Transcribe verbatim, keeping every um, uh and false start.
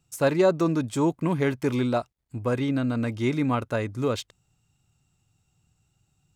ಸರ್ಯಾದ್ದೊಂದು ಜೋಕ್ನೂ ಹೇಳ್ತಿರ್ಲಿಲ್ಲ, ಬರೀ ನನ್ನನ್ನ ಗೇಲಿ ಮಾಡ್ತಾ ಇದ್ಲು ಅಷ್ಟೇ.